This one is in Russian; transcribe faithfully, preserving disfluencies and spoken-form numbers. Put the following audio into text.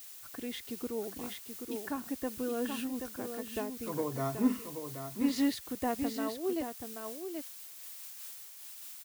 к крышке гроба. Крышке гроба. И как это было как жутко, это было когда жутко, ты когда да. бежишь куда-то на улицу, на улицу.